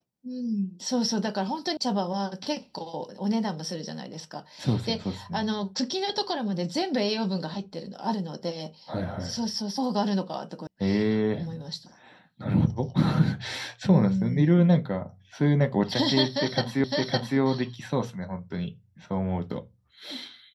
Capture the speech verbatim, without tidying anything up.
うん、そうそう、だからほんとに茶葉は結構お値段もするじゃないですか。そうですねで、そうですね。あの、茎のところまで全部栄養分が入ってるのあるので、はいはい。そうそう、そうがあるのかとかええ。思いました。なるほど。うーそうなんすね。で、ん。色々なんか、そういうなんかお茶系って活用活用できそうすね、ほんとに、そう思うと。